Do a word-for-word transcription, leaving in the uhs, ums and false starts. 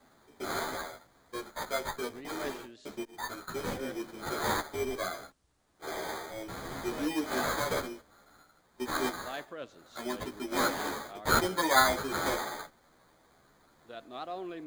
Three wedges. Thy presence. I want you to work. Symbolizes that not only